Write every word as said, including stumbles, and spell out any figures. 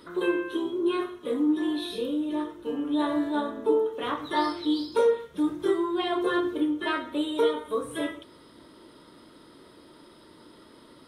Boquinha tão ligeira, pula logo pra barriga. Tudo é uma brincadeira, você